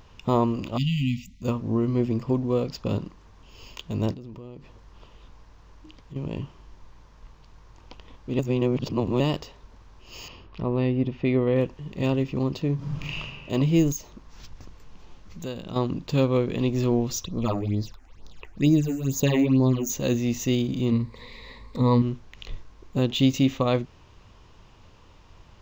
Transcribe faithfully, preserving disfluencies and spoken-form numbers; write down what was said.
Um, I don't know if the removing hood works, but and that doesn't work. Anyway, we definitely know it's not that. I'll allow you to figure it out if you want to. And here's the um turbo and exhaust values. These are the same ones as you see in um a G T five.